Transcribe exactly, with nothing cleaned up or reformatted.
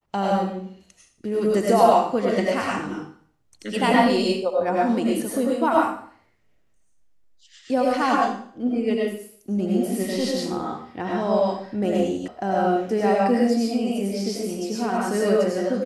呃，比如 the dog 或者 the cat 嘛，意大利也有，然后每个词绘画要看那个名词是什么，然后每呃都要根据那件事情去画，所以我觉得会